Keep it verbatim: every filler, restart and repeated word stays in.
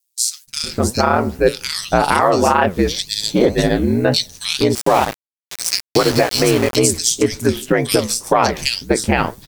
sometimes that uh, our life is hidden in Christ. What does that mean? It means it's the strength of Christ that counts.